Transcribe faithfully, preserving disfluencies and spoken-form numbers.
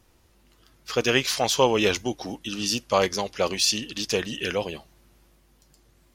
Frédéric François voyage beaucoup, il visite par exemple la Russie, l'Italie et l'Orient.